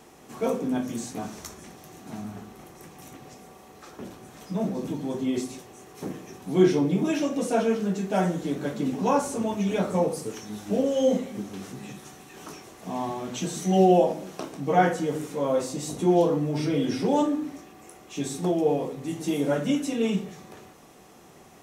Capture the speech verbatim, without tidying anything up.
В help написано, ну вот тут вот есть выжил, не выжил пассажир на Титанике, каким классом он ехал, пол, число братьев, сестер, мужей, жен, число детей, родителей,